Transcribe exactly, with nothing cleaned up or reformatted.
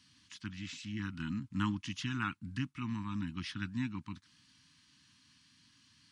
czterdzieści jeden nauczyciela dyplomowanego, średniego pod